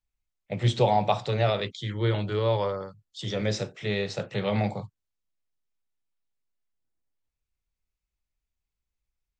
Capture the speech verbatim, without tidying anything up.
En plus, tu auras un partenaire avec qui jouer en dehors, euh, si jamais ça te plaît, ça te plaît vraiment, quoi.